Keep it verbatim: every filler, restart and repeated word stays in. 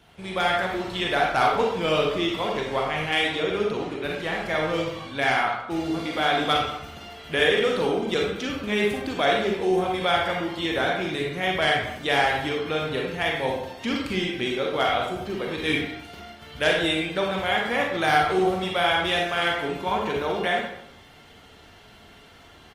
hai mươi ba Campuchia đã tạo bất ngờ khi có trận hòa hai hai với đối thủ được đánh giá cao hơn là U hai mươi ba Liban. Để đối thủ dẫn trước ngay phút thứ bảy, nhưng U hai mươi ba Campuchia đã ghi liền hai bàn và vượt lên dẫn hai một trước khi bị gỡ hòa ở phút thứ bảy mươi tư. Đại diện Đông Nam Á khác là U hai mươi ba Myanmar cũng có trận đấu đáng